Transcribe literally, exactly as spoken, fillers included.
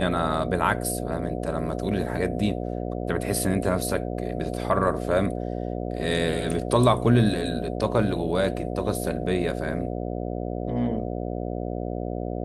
انا بالعكس فاهم، انت لما تقول الحاجات دي انت بتحس ان انت نفسك بتتحرر فاهم. آه، بتطلع كل ال- ال- الطاقة اللي جواك، الطاقة السلبية فاهم.